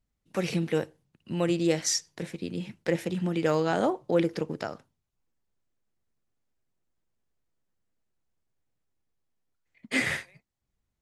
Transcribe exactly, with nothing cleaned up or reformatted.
Por ejemplo, ¿morirías, preferirías, preferís morir ahogado o electrocutado?